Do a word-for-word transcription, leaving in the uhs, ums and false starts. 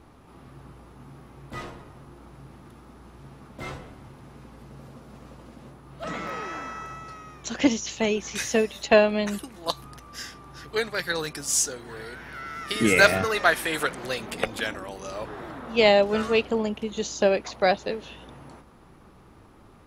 Look at his face, he's so determined. Wind Waker Link is so great. He's yeah. definitely my favorite Link in general, though. Yeah, Wind Waker Link is just so expressive.